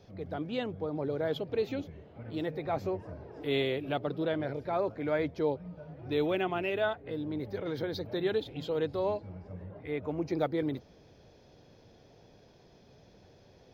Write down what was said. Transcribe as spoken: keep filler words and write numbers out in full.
que también podemos lograr esos precios, y en este caso eh, la apertura de mercados, que lo ha hecho de buena manera el Ministerio de Relaciones Exteriores y sobre todo eh, con mucho hincapié el Ministerio.